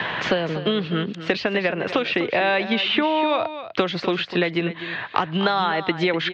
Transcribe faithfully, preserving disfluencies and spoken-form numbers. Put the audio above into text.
цену. Угу, совершенно верно. Слушай, э, еще тоже слушатель один. Одна эта девушка